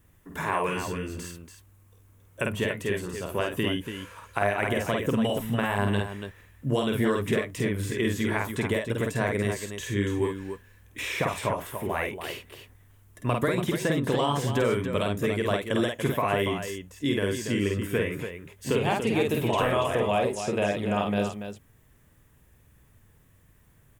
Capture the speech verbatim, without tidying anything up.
powers and objectives and stuff. Like the, I, I guess like the Mothman, one of your objectives is you have to get the protagonist to shut off, like, my brain keeps saying glass dome, but I'm thinking like electrified, you know, ceiling thing. So you have to get them to turn off the lights so that you're not mesmerized.